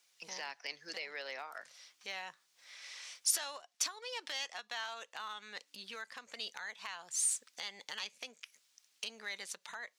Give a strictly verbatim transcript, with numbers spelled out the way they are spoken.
Exactly, and who they really are. Yeah. So tell me a bit about um, your company, Art House, and, and I think Ingrid is a part